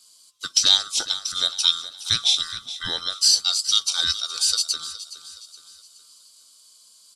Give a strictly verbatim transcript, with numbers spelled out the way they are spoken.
The plan for implementing fiction, romance, as the entire system.